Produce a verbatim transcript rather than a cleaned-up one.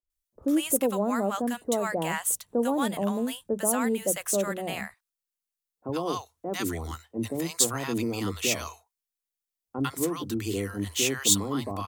Please give a warm welcome to our guest, the one and only Bizarre News Extraordinaire. Hello, everyone, and thanks for having me on the show. I'm thrilled to be here and share some mind-boggling